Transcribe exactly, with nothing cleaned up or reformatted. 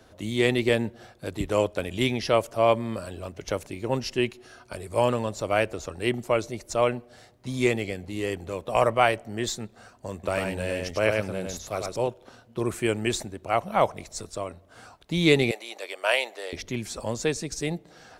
Diejenigen, die dort eine Liegenschaft haben, ein landwirtschaftliches Grundstück, eine Wohnung und so weiter, sollen ebenfalls nicht zahlen. Diejenigen, die eben dort arbeiten müssen und einen entsprechenden Transport durchführen müssen, die brauchen auch nichts zu zahlen. Diejenigen, die in der Gemeinde Stilfs ansässig sind,